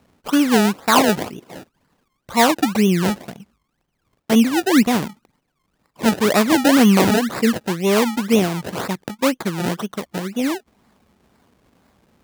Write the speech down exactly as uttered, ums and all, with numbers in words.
proving fallacy. Paul could do nothing. And even then, has there ever been a moment since the world began susceptible to logical argument?